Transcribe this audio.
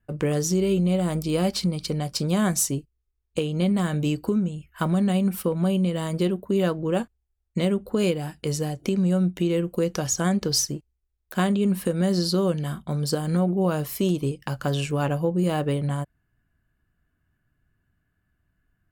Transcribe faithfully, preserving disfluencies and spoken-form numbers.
Brazil eine erangi ya kinekye na kinyaatsi eine enamba ikumi hamwe na yunifoomu eine erangi erikwiragura n'erikwera eza tiimu y'omupiira erikwetwa Santos, kandi yunifoomu ezi zoona omuzaano ogu waafiire akazijwaraho obu yabaire na